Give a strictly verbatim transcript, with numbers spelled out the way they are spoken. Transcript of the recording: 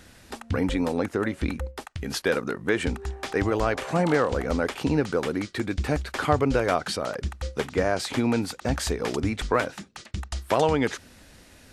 ranging only thirty feet. Instead of their vision, they rely primarily on their keen ability to detect carbon dioxide, the gas humans exhale with each breath. Following a